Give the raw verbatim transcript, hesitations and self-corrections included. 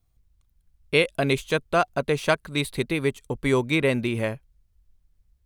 ਇਹ ਅਨਿਸ਼ਚਤਤਾ ਅਤੇ ਸ਼ੱਕ ਦੀ ਸਥਿਤੀ ਵਿੱਚ ਉਪਯੋਗੀ ਰਹਿੰਦੀ ਹੈ।